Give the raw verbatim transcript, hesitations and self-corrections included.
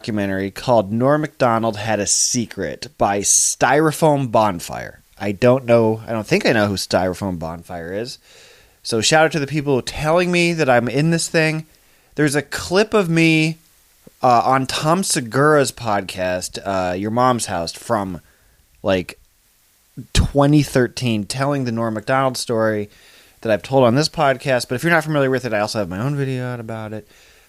documentary called Norm Macdonald Had a Secret by Styrofoam Bonfire. I don't know, I don't think I know who Styrofoam Bonfire is. So shout out to the people telling me that I'm in this thing. There's a clip of me uh, on Tom Segura's podcast, uh, Your Mom's House, from like twenty thirteen, telling the Norm Macdonald story that I've told on this podcast. But if you're not familiar with it, I also have my own video out about it.